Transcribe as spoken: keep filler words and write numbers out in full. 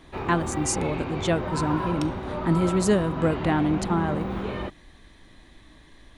Allison saw that the joke was on him, and his reserve broke down entirely.